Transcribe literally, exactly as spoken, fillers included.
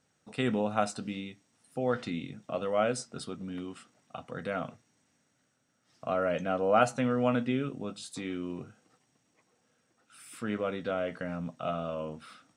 cable has to be forty, otherwise this would move up or down. Alright, now the last thing we want to do, we'll just do free body diagram of